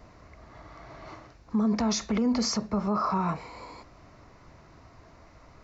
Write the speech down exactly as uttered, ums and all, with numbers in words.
монтаж плинтуса пвх.